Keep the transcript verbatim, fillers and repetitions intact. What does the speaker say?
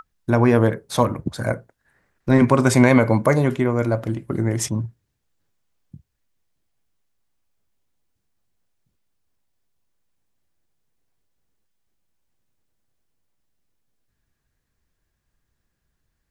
la voy a ver solo. O sea, no me importa si nadie me acompaña, yo quiero ver la película en el cine.